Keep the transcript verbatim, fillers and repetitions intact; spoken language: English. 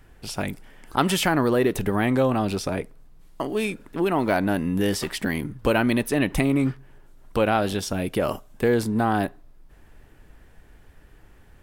Just like, I'm just trying to relate it to Durango, and I was just like, oh, we we don't got nothing this extreme. But, I mean, it's entertaining. But I was just like, yo, there's not...